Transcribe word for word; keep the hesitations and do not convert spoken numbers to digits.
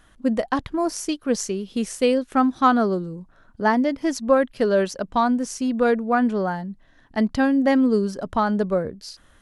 With the utmost secrecy, he sailed from Honolulu, landed his bird killers upon the seabird wonderland, and turned them loose upon the birds.